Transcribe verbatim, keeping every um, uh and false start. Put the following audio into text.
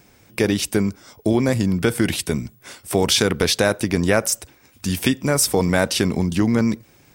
Gerichten ohnehin befürchten. Forscher bestätigen jetzt, die Fitness von Mädchen und Jungen